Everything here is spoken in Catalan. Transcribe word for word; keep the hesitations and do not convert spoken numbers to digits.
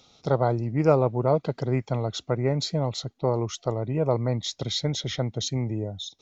Treball i vida laboral que acrediten l'experiència en el sector de l'hostaleria d'almenys tres-cents seixanta-cinc dies.